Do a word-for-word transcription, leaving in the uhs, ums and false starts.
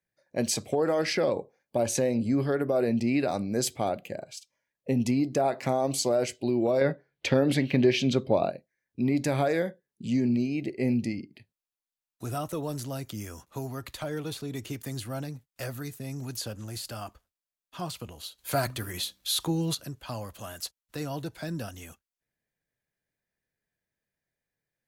And support our show by saying you heard about Indeed on this podcast. Indeed.com slash Blue Wire. Terms and conditions apply. Need to hire? You need Indeed. Without the ones like you, who work tirelessly to keep things running, everything would suddenly stop. Hospitals, factories, schools, and power plants, they all depend on you.